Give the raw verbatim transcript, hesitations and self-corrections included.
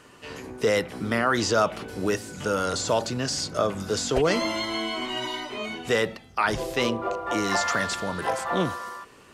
that marries up with the saltiness of the soy that I think is transformative. Mm.